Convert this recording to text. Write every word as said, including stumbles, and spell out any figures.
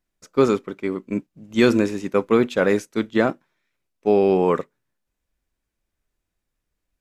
cosas, porque mm, Dios necesita aprovechar esto ya por,